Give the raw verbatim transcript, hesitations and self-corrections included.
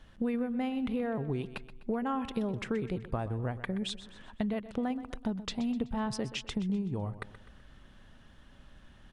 We remained here a week, were not ill-treated by the wreckers, and at length obtained a passage to New York.